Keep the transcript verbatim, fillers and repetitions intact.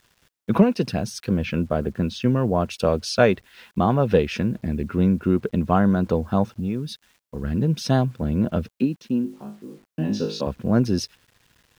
According to tests commissioned by the consumer watchdog site Mamavation and the Green Group Environmental Health News, a random sampling of eighteen popular brands of soft lenses